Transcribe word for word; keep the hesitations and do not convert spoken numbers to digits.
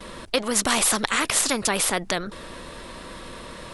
It was by some accident I said them.